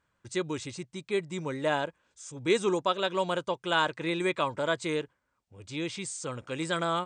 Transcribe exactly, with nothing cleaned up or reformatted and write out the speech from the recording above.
चे बशीची तिकेट दी म्हणल्यार सुबेज उलोवपाक लागलो मरे तो क्लार्क रेल्वे कावंटराचेर. म्हजी अशी सणकली जाणा.